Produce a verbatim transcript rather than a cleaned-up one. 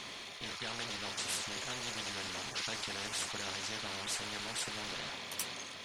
Il permet d'identifier individuellement chaque élève scolarisé dans l'enseignement secondaire.